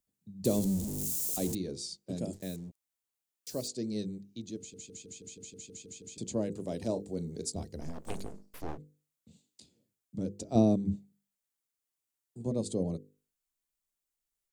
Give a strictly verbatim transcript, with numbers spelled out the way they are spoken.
dumb ideas and, okay. and trusting in Egyptian to try and provide help when it's not going to happen. Okay. But um, what else do I want to?